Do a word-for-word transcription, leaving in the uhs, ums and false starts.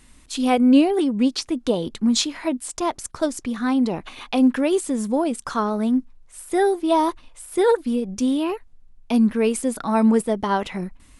She had nearly reached the gate when she heard steps close behind her and Grace's voice calling, "Sylvia, Sylvia, dear." And Grace's arm was about her.